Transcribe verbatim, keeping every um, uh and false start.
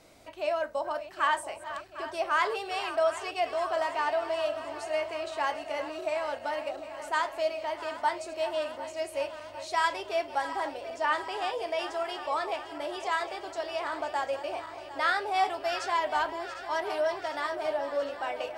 और बहुत खास है क्योंकि हाल ही में इंडस्ट्री के दो कलाकारों ने एक दूसरे से शादी कर ली है और सात फेरे करके बन चुके हैं एक दूसरे से शादी के बंधन में। जानते हैं ये नई जोड़ी कौन है? नहीं जानते तो चलिए हम बता देते हैं। नाम है रुपेश आर बाबू और हीरोइन का नाम है रंगोली पांडे।